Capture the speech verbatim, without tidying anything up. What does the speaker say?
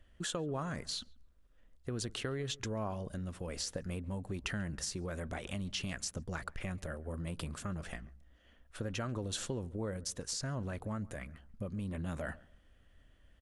so wise?" There was a curious drawl in the voice that made Mowgli turn to see whether by any chance the Black Panther were making fun of him, for the jungle is full of words that sound like one thing but mean another.